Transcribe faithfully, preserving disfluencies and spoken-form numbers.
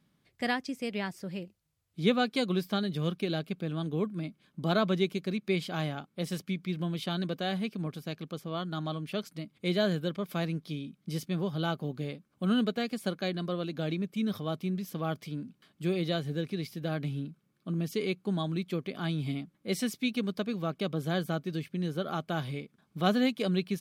कराची से रियाज सुहेल। ये वाकया गुलिस्तान जौहर के इलाके पहलवान गोड में बारह बजे के करीब पेश आया। एसएसपी पीर मोहम्मद शाह ने बताया है कि मोटरसाइकिल पर सवार नामालूम शख्स ने एजाज हैदर पर फायरिंग की, जिसमें वो हलाक हो गए। उन्होंने बताया कि सरकारी नंबर वाली गाड़ी में तीन खवातीन भी सवार थीं, जो एजाज हैदर की रिश्तेदार नहीं। उनमें से एक को मामूली चोटें आई हैं। एसएसपी के मुताबिक वाकया बज़ाहिर ज़ाती दुश्मनी नजर आता है। वाज़ेह है कि अमरीकी